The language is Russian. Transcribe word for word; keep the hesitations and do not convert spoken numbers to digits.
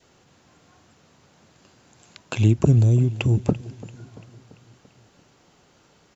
клипы на ютуб